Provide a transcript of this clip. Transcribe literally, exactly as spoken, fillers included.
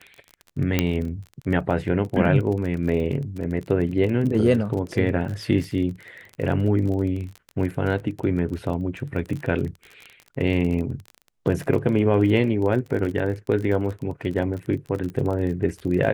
me, me apasiono por algo, me, me, me meto de lleno, De entonces lleno, como que sí. era, sí, sí, era muy, muy, muy fanático y me gustaba mucho practicarlo. Eh, pues creo que me iba bien igual, pero ya después, digamos, como que ya me fui por el tema de, de estudiar